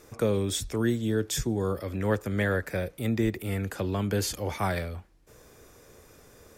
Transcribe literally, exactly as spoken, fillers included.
Broncos' three-year tour of North America ended in Columbus, Ohio.